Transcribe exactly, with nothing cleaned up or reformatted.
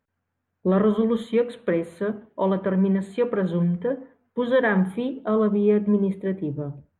La resolució expressa o la terminació presumpta posaran fi a la via administrativa.